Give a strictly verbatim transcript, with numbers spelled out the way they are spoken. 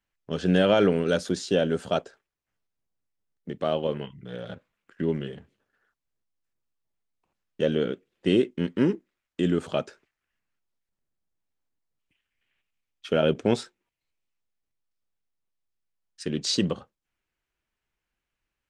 En général, on l'associe à l'Euphrate, mais pas à Rome, hein, mais, euh, plus haut, mais il y a le T, hum, hum, et l'Euphrate. Tu as la réponse? C'est le Tibre.